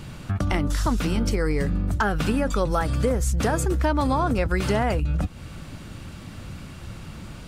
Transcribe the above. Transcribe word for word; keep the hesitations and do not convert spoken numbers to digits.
and comfy interior. A vehicle like this doesn't come along every day.